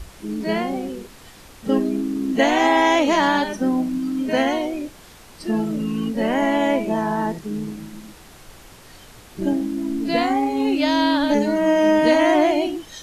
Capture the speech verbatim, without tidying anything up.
day, tum day, a tum day, tum day, a tum, tum day, a tum day.